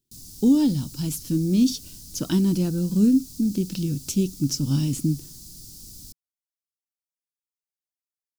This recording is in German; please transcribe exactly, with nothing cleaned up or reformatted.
Urlaub heißt für mich, zu einer der berühmten Bibliotheken zu reisen.